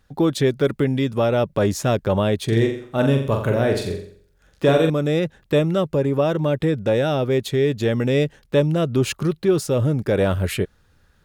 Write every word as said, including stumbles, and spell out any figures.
લોકો છેતરપિંડી દ્વારા પૈસા કમાય છે અને પકડાય છે ત્યારે મને તેમના પરિવાર માટે દયા આવે છે, જેમણે તેમના દુષ્કૃત્યો સહન કર્યાં હશે.